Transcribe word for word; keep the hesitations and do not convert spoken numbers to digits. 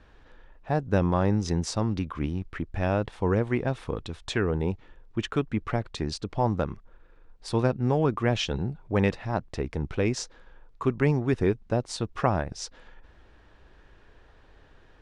had their minds in some degree prepared for every effort of tyranny which could be practiced upon them, so that no aggression, when it had taken place, could bring with it that surprise